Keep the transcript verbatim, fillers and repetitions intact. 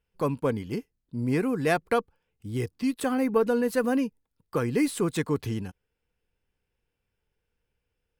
कम्पनीले मेरो ल्यापटप यति चाँडै बदल्नेछ भनी कहिल्यै सोचेको थिइनँ।